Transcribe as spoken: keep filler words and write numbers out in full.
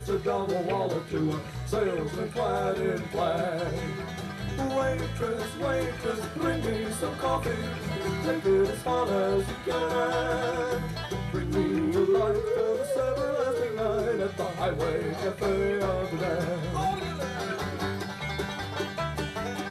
A double wallet to a salesman clad in black. Waitress, waitress, bring me some coffee. Take it as hot as you can. Bring me a light for this everlasting night at the Highway Cafe of the Dam.